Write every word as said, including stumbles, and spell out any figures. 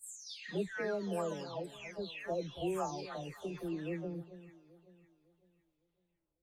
Mister Immortal has said you out by simply living